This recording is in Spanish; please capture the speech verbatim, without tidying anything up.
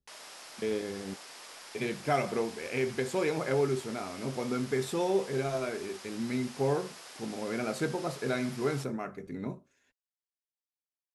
Eh, eh, claro, pero empezó, digamos, evolucionado, ¿no? Cuando empezó era eh, el main core, como eran las épocas, era influencer marketing, ¿no?